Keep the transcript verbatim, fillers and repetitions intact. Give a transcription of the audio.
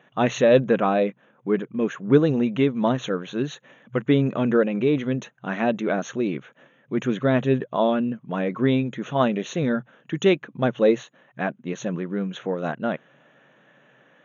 I said that I would most willingly give my services, but being under an engagement, I had to ask leave, which was granted on my agreeing to find a singer to take my place at the assembly rooms for that night.